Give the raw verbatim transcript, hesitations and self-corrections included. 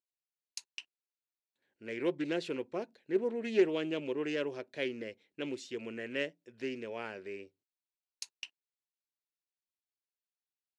Nairobi National Park nĩ rũrĩrĩ rwa nyamũ rũrĩa rũhakaine na mũciĩ mũnene thĩinĩ wa thĩ.